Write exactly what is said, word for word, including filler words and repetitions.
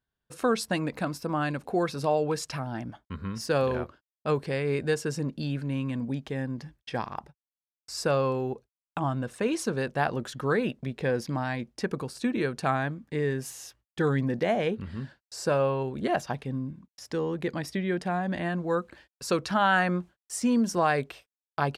The first thing that comes to mind, of course, is always time. Mm-hmm. So, yeah. okay, this is an evening and weekend job. So on the face of it, that looks great because my typical studio time is during the day. Mm-hmm. So yes, I can still get my studio time and work. So time seems like I